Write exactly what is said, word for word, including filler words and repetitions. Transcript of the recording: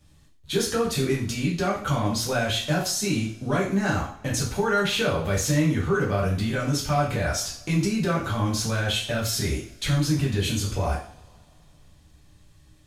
Just go to Indeed.com slash FC right now and support our show by saying you heard about Indeed on this podcast. Indeed.com slash FC. Terms and conditions apply.